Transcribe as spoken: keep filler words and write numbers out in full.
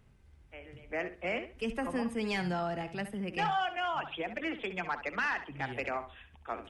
El nivel, ¿eh? ¿Qué estás ¿Cómo? enseñando ahora? ¿Clases de qué? No, no, siempre enseño matemáticas, bien. pero con,